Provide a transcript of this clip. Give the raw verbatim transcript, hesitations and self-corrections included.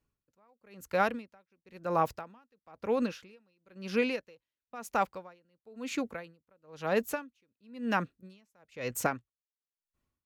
Украинской армии также передала автоматы, патроны, шлемы и бронежилеты. Поставка военной помощи Украине продолжается. Чем именно, не сообщается.